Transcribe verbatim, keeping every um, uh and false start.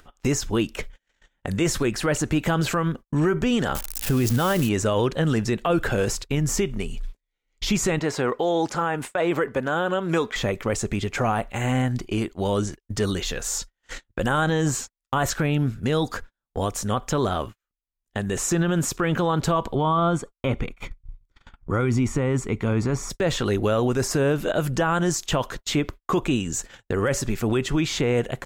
this week. And this week's recipe comes from Rubina, who is nine years old and lives in Oakhurst in Sydney. She sent us her all-time favourite banana milkshake recipe to try, and it was delicious. Bananas, ice cream, milk, what's not to love? And the cinnamon sprinkle on top was epic. Rosie says it goes especially well with a serve of Dana's choc chip cookies, the recipe for which we shared a